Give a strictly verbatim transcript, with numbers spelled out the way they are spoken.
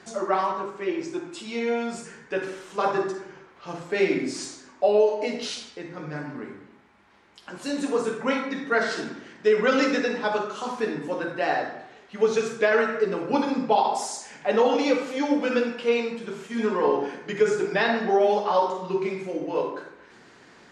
around her face, the tears that flooded her face, all etched in her memory. And since it was the Great Depression, they really didn't have a coffin for the dad. He was just buried in a wooden box, and only a few women came to the funeral because the men were all out looking for work.